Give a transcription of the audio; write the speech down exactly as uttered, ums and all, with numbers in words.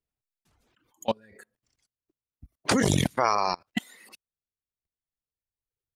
Oleg. Kurwa!